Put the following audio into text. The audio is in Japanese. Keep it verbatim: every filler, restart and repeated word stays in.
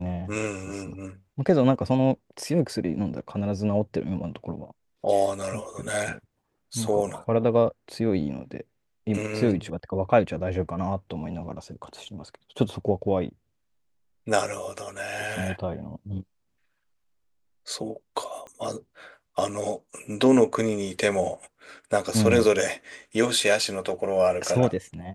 ね。うんうんうん。まあけどなんかその強い薬飲んだら必ず治ってる今のところは。ああ、なるほどね。なんかそうなん。体が強いので、う今強いうちん。は、てか若いうちは大丈夫かなと思いながら生活してますけど、ちょっとそこは怖いなるほどですね、ね。タイの。うん。そうか。まあ、あの、どの国にいても、なんかそれうん。ぞれ良し悪しのところはあるから、そうですね。